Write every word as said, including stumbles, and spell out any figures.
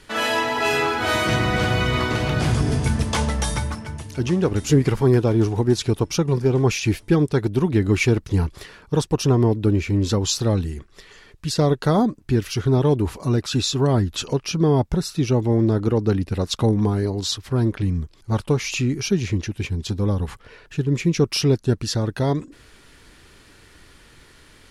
Dzień dobry, przy mikrofonie Dariusz Buchowiecki. Oto przegląd wiadomości w piątek, drugiego sierpnia. Rozpoczynamy od doniesień z Australii. Pisarka pierwszych narodów Alexis Wright otrzymała prestiżową nagrodę literacką Miles Franklin wartości sześćdziesiąt tysięcy dolarów. siedemdziesięciotrzyletnia pisarka